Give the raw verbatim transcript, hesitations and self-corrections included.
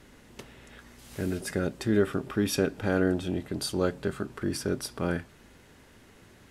And it's got two different preset patterns, and you can select different presets by